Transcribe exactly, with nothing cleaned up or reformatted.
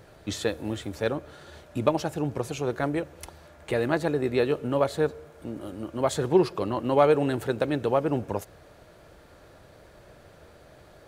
y sé muy sincero, y vamos a hacer un proceso de cambio que además, ya le diría yo, no va a ser, no, no va a ser brusco, no, no va a haber un enfrentamiento, va a haber un proceso.